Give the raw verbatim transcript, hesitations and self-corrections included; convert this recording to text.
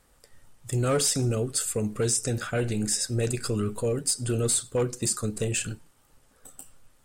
The nursing notes from President Harding's medical records do not support this contention.